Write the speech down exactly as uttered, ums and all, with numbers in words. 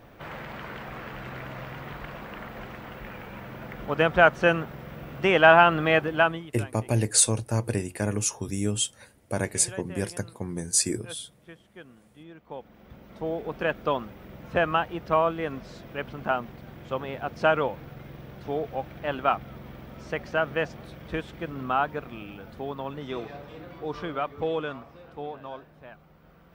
Och den platsen delar han med Lamy. El Papa le exhorta a predicar a los judíos para que se conviertan convencidos. två och tretton. Femma Italiens representant som är Azzaro. två och elva. Sexa västtysken Magerl två noll nio och sjua Polen två noll fem.